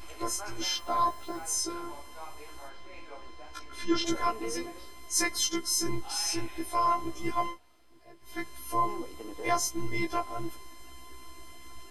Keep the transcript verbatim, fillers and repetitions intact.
ist die Startplätze. Vier Stück hatten sie, sechs Stück sind, sind gefahren und die haben im Endeffekt vom ersten Meter an